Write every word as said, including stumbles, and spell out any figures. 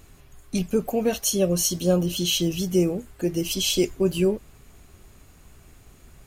Il peut convertir aussi bien des fichiers vidéo que des fichiers audio.